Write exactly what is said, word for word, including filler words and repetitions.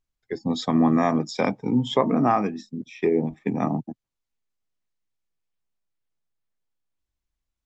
questão salmonela, etcétera, não sobra nada de cheiro no final, né?